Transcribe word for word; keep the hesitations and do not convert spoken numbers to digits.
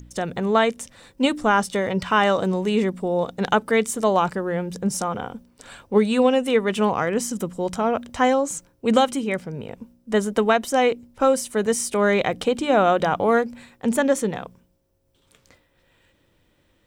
system and lights, new plaster and tile in the leisure pool, and upgrades to the locker rooms and sauna. Were you one of the original artists of the pool t- tiles? We'd love to hear from you. Visit the website post for this story at k t o o dot org and send us a note.